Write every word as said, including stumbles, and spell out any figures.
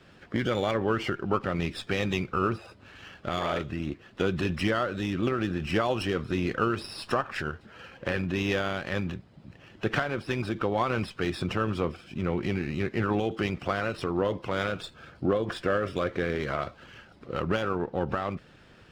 We've done a lot of work work on the expanding Earth, uh, right. the the the, ge the literally the geology of the Earth's structure, and the uh, and the kind of things that go on in space in terms of you know inter interloping planets or rogue planets, rogue stars like a, uh, a red or, or brown